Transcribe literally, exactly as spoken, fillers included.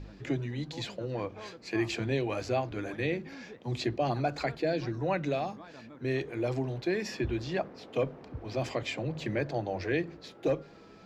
que nuits qui seront euh, sélectionnés au hasard de l'année. Donc c'est pas un matraquage, loin de là, mais la volonté c'est de dire stop aux infractions qui mettent en danger, stop